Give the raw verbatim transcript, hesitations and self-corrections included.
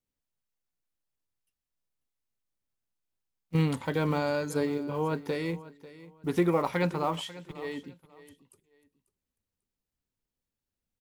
امم حاجة ما زي اللي هو انت ايه، بتجري ورا حاجة انت متعرفش هي ايه دي.